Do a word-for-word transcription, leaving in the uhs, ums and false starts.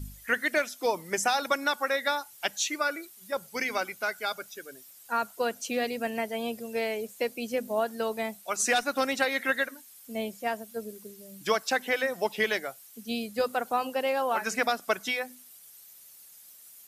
Cricketers को मिसाल बनना पड़ेगा, अच्छी वाली या बुरी वाली, ताकि आप अच्छे बने? आपको अच्छी वाली बनना चाहिए, क्योंकि इससे पीछे बहुत लोग हैं। और सियासत होनी चाहिए क्रिकेट में? नहीं, सियासत तो बिल्कुल नहीं। जो अच्छा खेले वो खेलेगा जी, जो परफॉर्म करेगा वो। और जिसके पास पर्ची है